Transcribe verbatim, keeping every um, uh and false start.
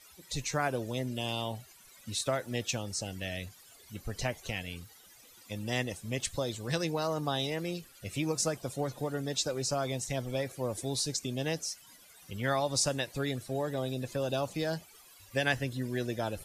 to try to win now. You start Mitch on Sunday. You protect Kenny. And then if Mitch plays really well in Miami, if he looks like the fourth quarter Mitch that we saw against Tampa Bay for a full sixty minutes, and you're all of a sudden at three and four going into Philadelphia, then I think you really got to